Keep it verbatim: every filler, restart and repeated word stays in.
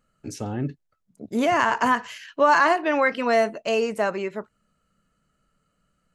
signed? Yeah. Uh, well, I have been working with A E W for